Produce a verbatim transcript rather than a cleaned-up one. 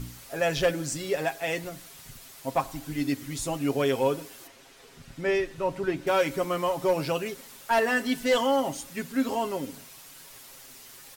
à la jalousie, à la haine, en particulier des puissants du roi Hérode, mais dans tous les cas, et quand même encore aujourd'hui, à l'indifférence du plus grand nombre.